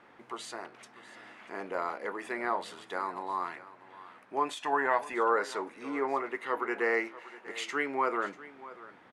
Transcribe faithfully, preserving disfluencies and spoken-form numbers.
percent, and uh, everything else is down the line. One story off the R S O E I wanted to cover today: extreme weather and